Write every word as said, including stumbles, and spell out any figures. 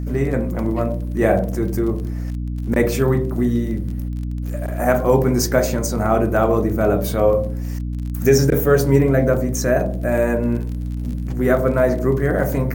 and, and we want yeah to to make sure we we have open discussions on how the DAO will develop. So this is the first meeting, like David said, and we have a nice group here. I think